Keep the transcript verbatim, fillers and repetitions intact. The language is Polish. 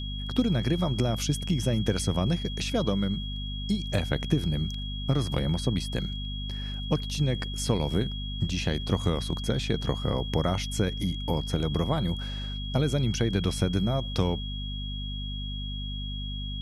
który nagrywam dla wszystkich zainteresowanych świadomym i efektywnym rozwojem osobistym. Odcinek solowy, dzisiaj trochę o sukcesie, trochę o porażce i o celebrowaniu, ale zanim przejdę do sedna, to